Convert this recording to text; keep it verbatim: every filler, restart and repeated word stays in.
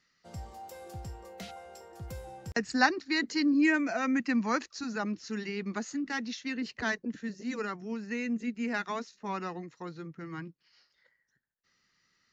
Als Landwirtin hier, äh, mit dem Wolf zusammenzuleben, was sind da die Schwierigkeiten für Sie oder wo sehen Sie die Herausforderung, Frau Sümpelmann?